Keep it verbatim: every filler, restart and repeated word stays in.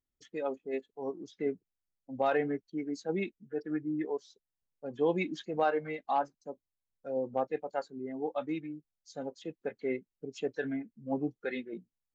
उसके अवशेष और उसके बारे में की गई सभी गतिविधि और स- जो भी उसके बारे में आज तक अ, बातें पता चली हैं वो अभी भी संरक्षित करके कुरुक्षेत्र में मौजूद करी गई।